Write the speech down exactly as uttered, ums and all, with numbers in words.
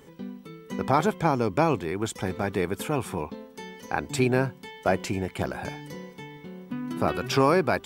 The part of Paolo Baldi was played by David Threlfall, and Tina by Tina Kelleher. Father Troy by